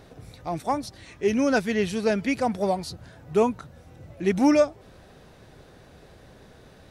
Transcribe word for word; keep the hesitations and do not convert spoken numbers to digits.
en France. Et nous, on a fait les Jeux Olympiques en Provence. Donc, les boules...